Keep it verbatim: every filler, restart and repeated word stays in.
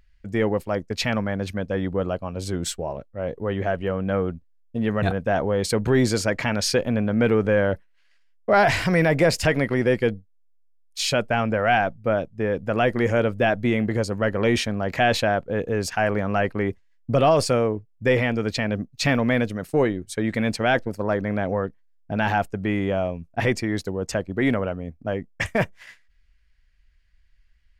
deal with like the channel management that you would like on a Zeus wallet, right? Where you have your own node and you're running yeah. it that way. So Breeze is like kind of sitting in the middle there. Right. I mean, I guess technically they could shut down their app, but the the likelihood of that being because of regulation like Cash App is highly unlikely. But also they handle the channel channel management for you, so you can interact with the Lightning Network and not have to be. Um, I hate to use the word techie, but you know what I mean. Like,